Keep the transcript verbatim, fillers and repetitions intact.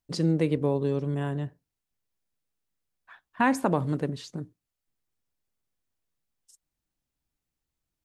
Cinde gibi oluyorum yani. Her sabah mı demiştin?